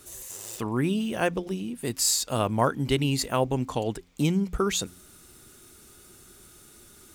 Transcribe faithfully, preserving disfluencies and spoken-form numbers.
three, I believe. It's uh, Martin Denny's album called In Person.